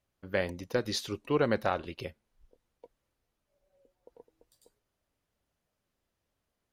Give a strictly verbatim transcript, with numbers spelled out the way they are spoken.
Vendita di strutture metalliche.